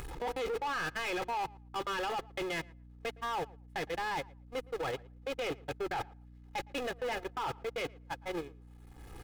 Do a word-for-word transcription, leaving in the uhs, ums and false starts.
โอเคทุกว่าให้แล้วพอเอามาแล้วแบบเป็นไงไม่เท่าใส่ไม่ได้ไม่สวยไม่เด่นแต่คือแบบ acting นักแสดงหรือเปล่าไม่เด่นแค่นี้